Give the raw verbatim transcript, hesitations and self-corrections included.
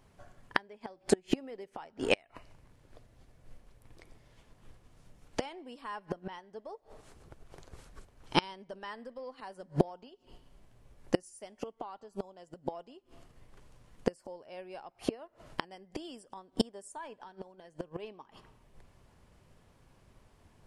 and they help to humidify the air. Then we have the mandible, and the mandible has a body. This central part is known as the body, this whole area up here, and then these on either side are known as the rami.